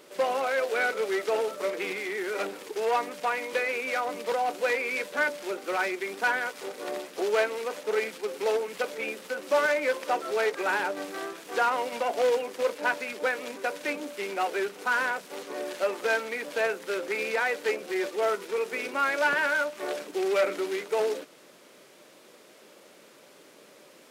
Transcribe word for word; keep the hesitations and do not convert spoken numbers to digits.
Boy, where do we go from here? One fine day on Broadway, Pat was driving past, when the street was blown to pieces by a subway blast. Down the hole poor Patty went a thinking of his past. Then he says to thee, I think these words will be my last. Where do we go?